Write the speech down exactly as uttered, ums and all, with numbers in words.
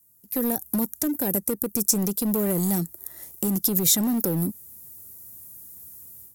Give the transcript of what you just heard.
ക്കുള്ള മൊത്തം കടത്തെപ്പറ്റി ചിന്തിക്കുമ്പോഴെല്ലാം എനിക്ക് വിഷമം തോന്നും.